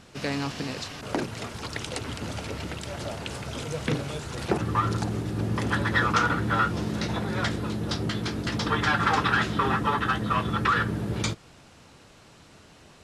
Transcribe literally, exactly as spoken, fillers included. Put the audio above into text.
going up in it. We had four tanks, all four tanks after the brim.